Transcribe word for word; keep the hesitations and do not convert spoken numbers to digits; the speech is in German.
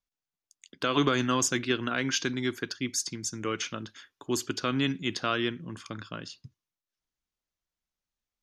Darüber hinaus agieren eigenständige Vertriebsteams in Deutschland, Großbritannien, Italien und Frankreich.